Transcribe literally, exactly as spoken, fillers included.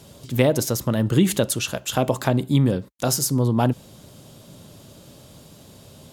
wert ist, dass man einen Brief dazu schreibt. Schreib auch keine E-Mail. Das ist immer so meine